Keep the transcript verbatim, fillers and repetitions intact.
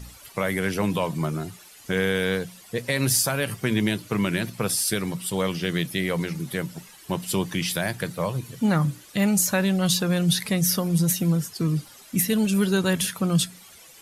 para a Igreja é um dogma, não é? É necessário arrependimento permanente para ser uma pessoa L G B T e ao mesmo tempo uma pessoa cristã, católica? Não, é necessário nós sabermos quem somos acima de tudo e sermos verdadeiros connosco.